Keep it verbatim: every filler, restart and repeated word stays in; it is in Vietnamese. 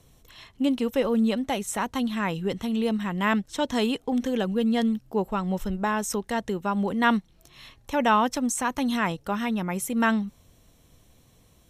Nghiên cứu về ô nhiễm tại xã Thanh Hải, huyện Thanh Liêm, Hà Nam cho thấy ung thư là nguyên nhân của khoảng một phần ba số ca tử vong mỗi năm. Theo đó, trong xã Thanh Hải có hai nhà máy xi măng